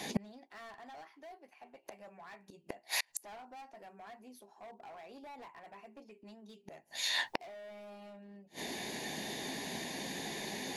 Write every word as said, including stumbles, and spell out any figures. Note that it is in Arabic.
مين؟ آه انا واحده بتحب التجمعات جدا، سواء بقى تجمعات دي صحاب او عيله. لا انا بحب الاتنين جدا. آم،